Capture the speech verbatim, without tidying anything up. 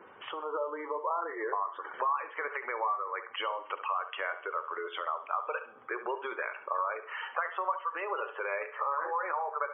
As soon as I leave up out of here. Awesome. Well, it's going to take me a while to like jump the podcast and our producer and all that, but it, it, we'll do that, all right? Thanks so much for being with us today. All right. Maureen Holcomb.